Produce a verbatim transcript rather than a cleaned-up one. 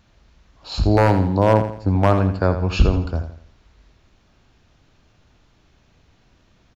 Слон норм и маленькая пушинка.